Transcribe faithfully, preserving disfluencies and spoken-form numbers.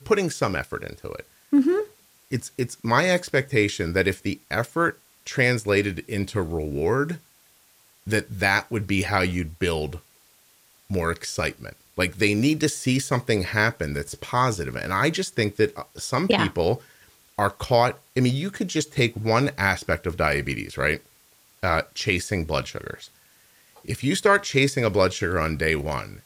putting some effort into it. Mm-hmm. It's it's my expectation that if the effort translated into reward, that that would be how you'd build more excitement. Like they need to see something happen that's positive. And I just think that some yeah. people are caught. I mean, you could just take one aspect of diabetes, right? Uh, chasing blood sugars. If you start chasing a blood sugar on day one